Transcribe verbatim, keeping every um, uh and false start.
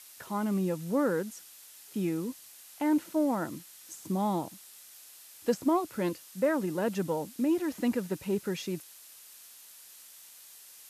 Economy of words, few, and form, small. The small print, barely legible, made her think of the paper she'd